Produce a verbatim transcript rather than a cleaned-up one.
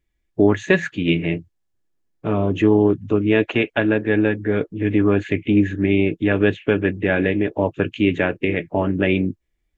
courses किए हैं अ, जो दुनिया के अलग अलग यूनिवर्सिटीज में या विश्वविद्यालय में ऑफर किए जाते हैं ऑनलाइन